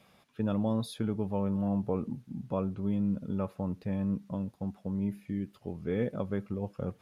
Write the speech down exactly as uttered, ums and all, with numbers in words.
Finalement, sous le gouvernement Baldwin-Lafontaine, un compromis fut trouvé avec leur help.